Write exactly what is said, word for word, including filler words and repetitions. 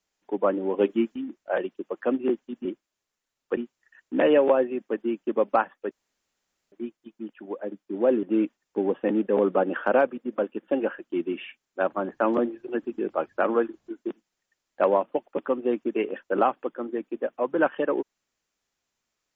کو باندې وغږیږي اړیکې په کم ځای کې دي نه یوازې په دې کې به بحث په دې کې چې اړیکې ولې دي په اوسني ډول باندې خرابې دي بلکې څنګه ښه کېدی شي د افغانستان وړاندیزونه دي د پاکستان وړاندیزونه دي توافق په کوم ځای کې دی اختلاف په کوم ځای کې دی او بالاخره